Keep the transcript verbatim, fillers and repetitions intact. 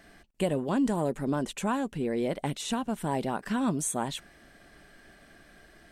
Get a one dollar per month trial period at shopify.com slash